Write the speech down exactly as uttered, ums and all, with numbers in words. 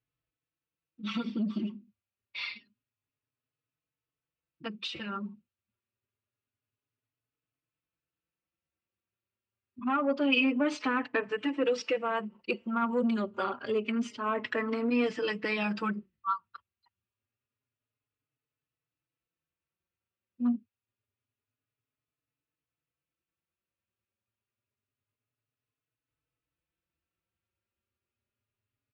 अच्छा। हाँ, वो तो एक बार स्टार्ट कर देते फिर उसके बाद इतना वो नहीं होता, लेकिन स्टार्ट करने में ही ऐसा लगता है यार थोड़ी दिमाग। हुँ,